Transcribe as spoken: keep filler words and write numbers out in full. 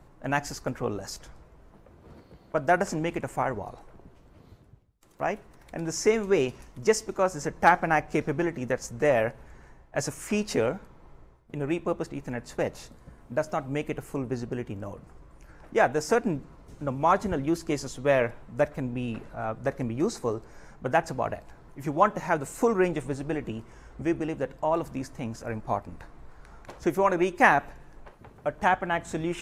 an access control list, but that doesn't make it a firewall, right? And the same way, just because there's a tap and act capability that's there as a feature in a repurposed Ethernet switch does not make it a full visibility node. Yeah, there's certain you know, marginal use cases where that can be uh, that can be useful, but that's about it. If you want to have the full range of visibility, we believe that all of these things are important. So if you want to recap, a tap and act solution